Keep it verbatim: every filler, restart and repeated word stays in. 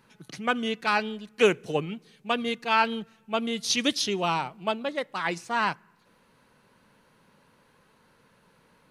มันมีการเกิดผลมันมีการมันมีชีวิตชีวามันไม่ใช่ตายซาก